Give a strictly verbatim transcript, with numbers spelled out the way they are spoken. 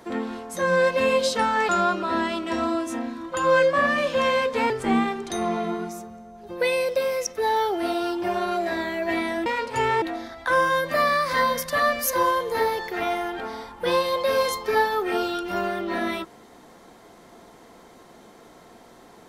Sunny shine on my nose, on my head, hands and toes. Wind is blowing all around and hand on the housetops, on the ground. Wind is blowing on my